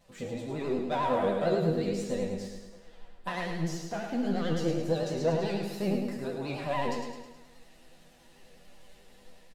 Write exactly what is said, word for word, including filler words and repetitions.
She's wheelbarrow over these things. And back in the nineteen thirties, I don't think that we had